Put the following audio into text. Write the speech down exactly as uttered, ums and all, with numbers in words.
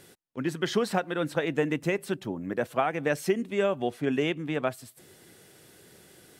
Und dieser Beschuss hat mit unserer Identität zu tun, mit der Frage, wer sind wir, wofür leben wir, was ist.